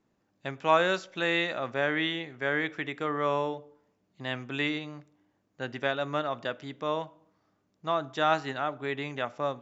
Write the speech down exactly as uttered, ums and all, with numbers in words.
employers play a very very critical role in enabling the development of their people not just in upgrading their firms